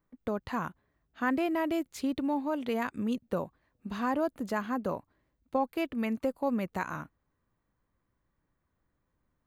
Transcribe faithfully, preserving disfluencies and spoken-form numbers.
ᱴᱚᱴᱷᱟ ᱦᱟᱸᱰᱮ ᱱᱟᱰᱮ ᱪᱷᱤᱴᱢᱚᱦᱚᱞ ᱨᱮᱭᱟᱜ ᱢᱤᱫ ᱫᱚ ᱵᱷᱟᱨᱚᱛ ᱡᱟᱦᱟᱸ ᱫᱚ ᱯᱚᱠᱮᱴ ᱢᱮᱱᱛᱮ ᱠᱚ ᱢᱮᱛᱟᱜᱼᱟ ᱾